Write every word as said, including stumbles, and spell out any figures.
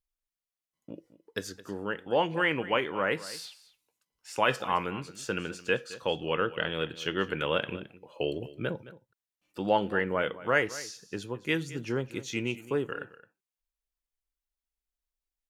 It's green, long grain white rice, sliced almonds, cinnamon sticks, cold water, granulated sugar, vanilla, and whole milk. The long grain white rice is what gives the drink its unique flavor.